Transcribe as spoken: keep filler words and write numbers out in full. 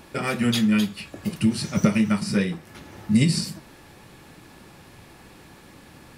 La radio numérique pour tous à Paris, Marseille, Nice.